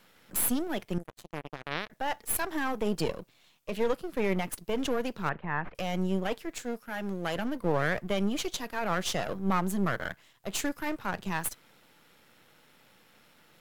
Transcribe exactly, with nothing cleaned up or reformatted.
seem like things that should go together, but somehow they do. If you're looking for your next binge-worthy podcast and you like your true crime light on the gore, then you should check out our show, Moms and Murder, a true crime podcast